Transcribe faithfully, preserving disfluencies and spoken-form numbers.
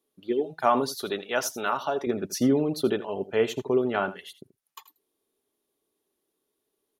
Regierung kam es zu den ersten nachhaltigen Beziehungen zu den europäischen Kolonialmächten.